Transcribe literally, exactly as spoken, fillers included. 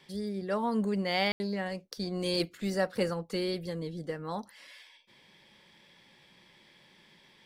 Puis Laurent Gounelle, qui n'est plus à présenter, bien évidemment.